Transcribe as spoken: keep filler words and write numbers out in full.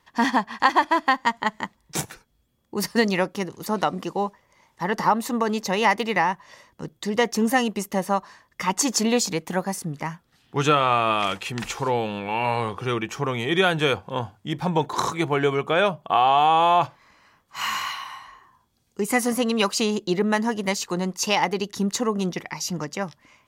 우선은 이렇게 웃어 넘기고 바로 다음 순번이 저희 아들이라 뭐 둘 다 증상이 비슷해서 같이 진료실에 들어갔습니다. 보자, 김초롱. 어, 그래, 우리 초롱이 이리 앉아요. 어, 입 한번 크게 벌려볼까요? 아, 하... 의사 선생님 역시 이름만 확인하시고는 제 아들이 김초롱인 줄 아신 거죠?